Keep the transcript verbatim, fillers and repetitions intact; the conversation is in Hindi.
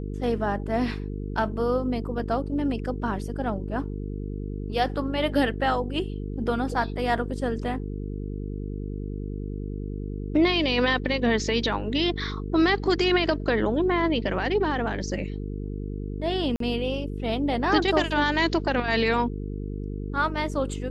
सही बात है। अब मेरे को बताओ कि मैं मेकअप बाहर से कराऊं क्या, या तुम मेरे घर पे आओगी तो दोनों साथ तैयार होकर चलते हैं। नहीं नहीं, मैं अपने घर से ही जाऊंगी और मैं खुद ही मेकअप कर लूंगी, मैं नहीं करवा रही बाहर बाहर से। नहीं, मेरे फ्रेंड है ना तुझे तो फिर। करवाना है तो करवा लियो। हाँ, मैं सोच रही हूँ